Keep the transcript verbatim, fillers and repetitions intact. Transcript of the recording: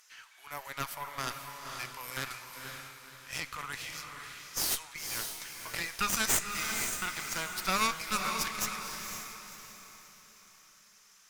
Una buena forma de poder eh, corregir su vida. Ok, entonces, eh, espero que les haya gustado y nos vemos en el siguiente.